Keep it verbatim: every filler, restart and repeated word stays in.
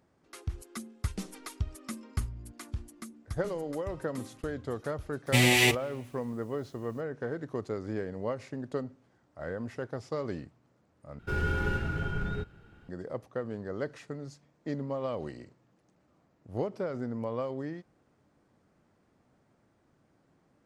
Hello, welcome Straight Talk Africa, live from the Voice of America headquarters here in Washington. I am Shaka Sali. And the upcoming elections in Malawi. Voters in Malawi